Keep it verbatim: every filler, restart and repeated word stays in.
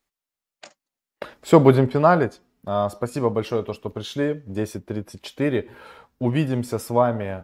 Все, будем финалить. А, Спасибо большое, то, что пришли. десять тридцать четыре. Увидимся с вами